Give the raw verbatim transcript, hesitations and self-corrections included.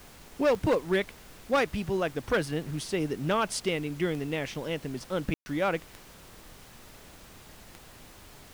Well put, Rick. White people like the president who say that not standing during the national anthem is unpatriotic